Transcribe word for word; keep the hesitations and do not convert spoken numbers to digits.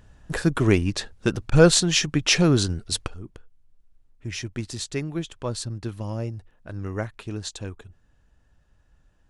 agreed that the person should be chosen as Pope who should be distinguished by some divine and miraculous token.